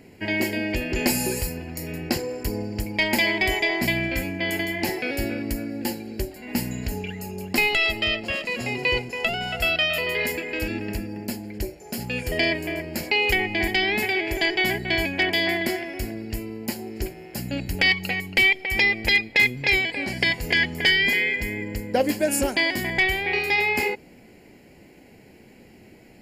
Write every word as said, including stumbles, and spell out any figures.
David Benson.